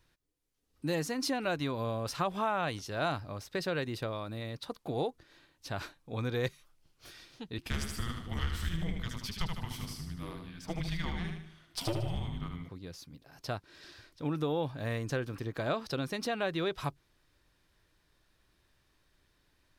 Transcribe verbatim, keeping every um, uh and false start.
네, 센치한 라디오 어, 사 화이자 어, 스페셜 에디션의 첫 곡. 자, 오늘의 게스트 오늘 주인공께서 직접 부르셨습니다. 예, 성시경의 처음이라는 곡이었습니다. 자, 오늘도 에, 인사를 좀 드릴까요? 저는 센치한 라디오의 밥